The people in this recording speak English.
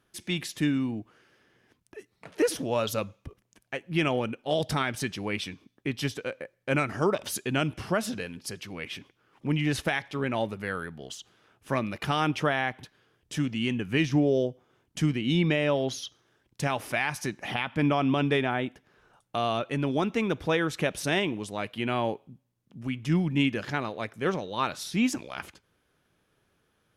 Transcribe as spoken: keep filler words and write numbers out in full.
speaks to this was a, you know, an all-time situation. It's just a, an unheard of, an unprecedented situation when you just factor in all the variables from the contract to the individual to the emails to how fast it happened on Monday night. Uh, and the one thing the players kept saying was like, you know, we do need to kind of like, there's a lot of season left.